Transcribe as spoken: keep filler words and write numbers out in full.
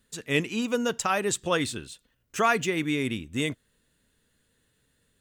in even the tightest places. Try J B eighty, the